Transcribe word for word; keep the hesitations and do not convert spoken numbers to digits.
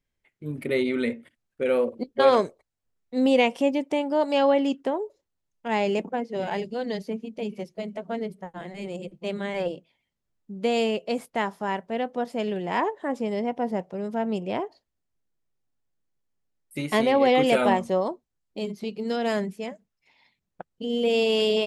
Increíble. Pero bueno, No, mira que yo tengo mi abuelito, a él le pasó algo, no sé si te diste cuenta cuando estaban en ese tema de, de estafar, pero por celular, haciéndose pasar por un familiar. sí, A mi sí, he abuelo le escuchado. pasó en su ignorancia. Le